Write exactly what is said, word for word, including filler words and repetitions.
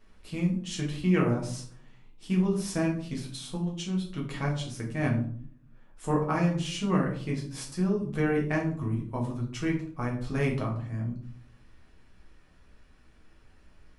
king should hear us, he will send his soldiers to catch us again, for I am sure he is still very angry over the trick I played on him."